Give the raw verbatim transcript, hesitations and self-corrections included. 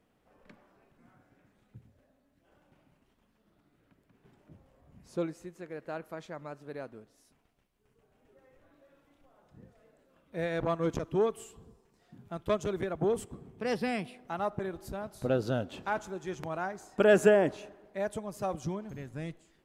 Solicito, secretário, que faça chamar dos vereadores. É, boa noite a todos. Antônio de Oliveira Bosco. Presente. Arnaldo Pereira dos Santos. Presente. Átila Dias de Moraes. Presente. Edson Gonçalves Júnior. Presente.